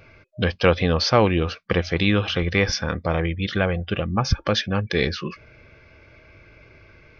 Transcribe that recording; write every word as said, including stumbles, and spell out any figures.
Nuestros dinosaurios preferidos regresan para vivir la aventura más apasionante de sus